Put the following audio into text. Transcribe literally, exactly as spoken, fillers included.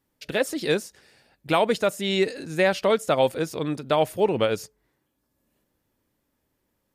stressig ist, glaube ich, dass sie sehr stolz darauf ist und da auch froh drüber ist.